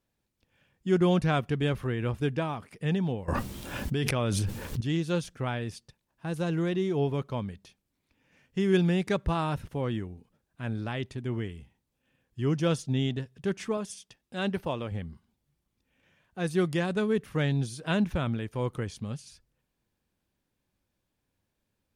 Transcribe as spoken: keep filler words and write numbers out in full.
You don't have to be afraid of the dark anymore because Jesus Christ has already overcome it. He will make a path for you and light the way. You just need to trust and follow him. As you gather with friends and family for Christmas,